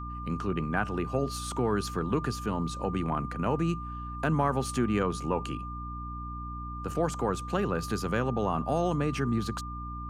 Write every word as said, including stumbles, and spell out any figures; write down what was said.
including Natalie Holt's scores for Lucasfilm's Obi-Wan Kenobi and Marvel Studios' Loki. The Four Scores playlist is available on all major music